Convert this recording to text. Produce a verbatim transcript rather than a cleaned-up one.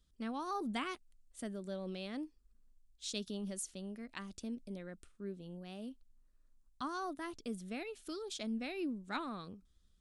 "Now all that," said the little man, shaking his finger at him in a reproving way, "all that is very foolish and very wrong."